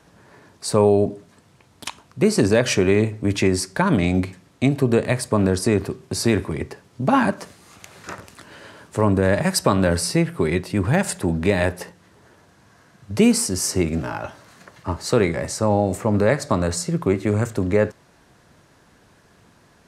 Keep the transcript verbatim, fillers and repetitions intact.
So this is actually which is coming into the expander circuit, but from the expander circuit you have to get this signal. Oh, sorry guys, so from the expander circuit you have to get